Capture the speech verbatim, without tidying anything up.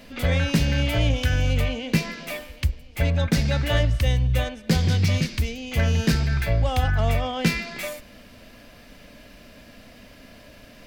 Dream. Pick up, pick up life sentence down a G P. Whoa.